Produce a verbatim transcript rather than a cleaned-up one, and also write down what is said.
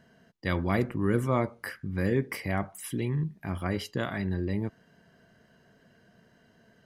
Der White-River-Quellkarpfling erreichte eine Länge